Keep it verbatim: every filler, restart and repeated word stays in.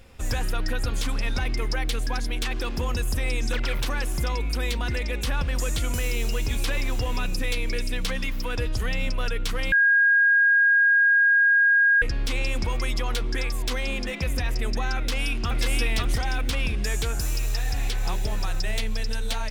Best up cause I'm shooting like the reckless. Watch me act up on the scene. Looking fresh, so clean. My nigga, tell me what you mean when you say you on my team. Is it really for the dream or the cream? When we on the big screen, niggas asking why me? I'm just saying, try me, nigga. I want my name in the light.